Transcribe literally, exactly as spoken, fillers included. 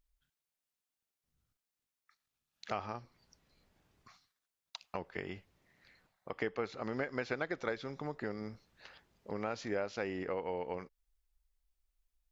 Ajá, ok. Ok, pues a mí me, me suena que traes un como que un, unas ideas ahí o, o- o